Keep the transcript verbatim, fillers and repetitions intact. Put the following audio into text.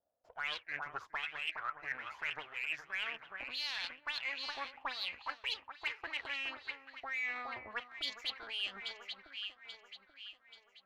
Right into the spotlight in several ways now? Yeah, definitely, well, repeatedly.